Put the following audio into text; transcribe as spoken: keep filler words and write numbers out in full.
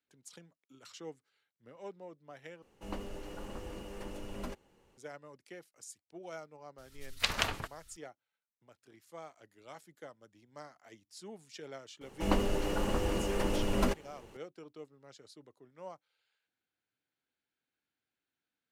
אתם צריכים לחשוב מאוד מאוד מהר. זה היה מאוד כיף, הסיפור היה נורא מעניין, האנימציה מטריפה, הגרפיקה מדהימה, העיצוב של השלבים, זה נראה הרבה יותר טוב ממה שעשו בקולנוע.